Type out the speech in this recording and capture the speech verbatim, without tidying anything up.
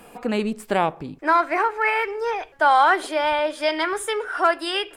nejvíc trápí? No, vyhovuje mě to, že, že nemusím chodit